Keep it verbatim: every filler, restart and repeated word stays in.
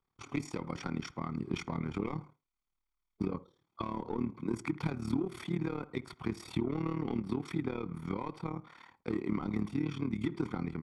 Du sprichst ja wahrscheinlich Spanisch, Spanisch, oder? So. Und es gibt halt so viele Expressionen und so viele Wörter im Argentinischen, die gibt es gar nicht im